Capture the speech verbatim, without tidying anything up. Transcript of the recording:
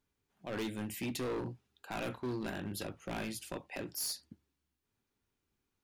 or even fetal caracal lambs are prized for pelts.